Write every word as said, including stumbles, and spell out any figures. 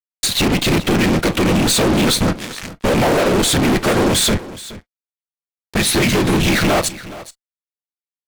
с теми территориями, которые мы совместно, малоросы, великороссы, представители других наций.